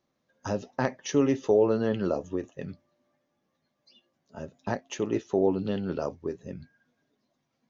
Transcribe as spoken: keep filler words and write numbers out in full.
I've actually fallen in love with him. I've actually fallen in love with him.